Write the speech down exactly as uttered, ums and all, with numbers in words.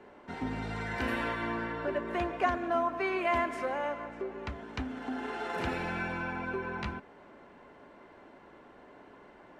But I think I know the answer.